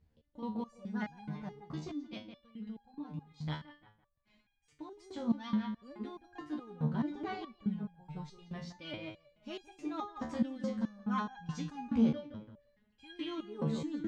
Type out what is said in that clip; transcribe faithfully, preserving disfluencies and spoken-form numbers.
高校生はまだろくじまでという投稿もありました。スポーツ庁が運動部活動のガイドラインというのを公表していまして、平日の活動時間はにじかん程度、休養日を週